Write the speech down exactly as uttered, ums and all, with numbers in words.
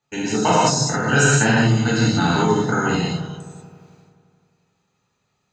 Для безопасности прогресс крайне необходим на обоих направлениях.